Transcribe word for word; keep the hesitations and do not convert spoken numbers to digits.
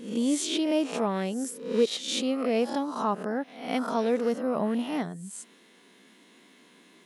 These she made drawings, which she engraved on copper and colored with her own hands.